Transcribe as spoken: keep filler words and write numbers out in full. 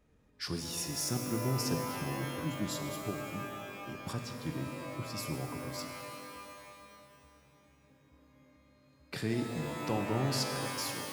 Choisissez simplement celles qui ont le plus de sens pour vous et pratiquez-les aussi souvent que possible. Créez une tendance à l'action.